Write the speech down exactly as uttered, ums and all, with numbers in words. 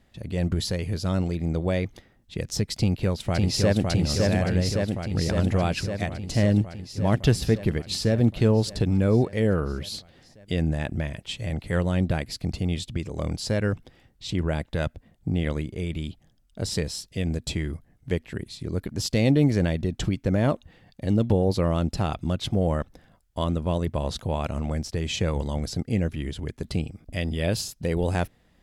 Again, Boussaï Hazan leading the way. She had sixteen kills Friday, seventeen Saturday, seventeen Maria Andrade at ten. Marta Cvitkovic, seven kills to no errors in that match. And Caroline Dykes continues to be the lone setter. She racked up nearly eighty assists in the two victories. You look at the standings, and I did tweet them out, and the Bulls are on top. Much more on the volleyball squad on Wednesday's show, along with some interviews with the team. And yes, they will have